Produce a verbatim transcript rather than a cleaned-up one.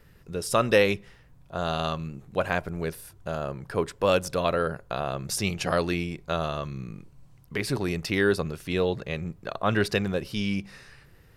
The Sunday, um, what happened with um, Coach Bud's daughter, um, seeing Charlie um, basically in tears on the field and understanding that he